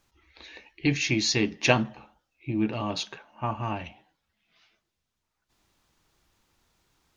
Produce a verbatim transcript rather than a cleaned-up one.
If she said jump, he would ask how high.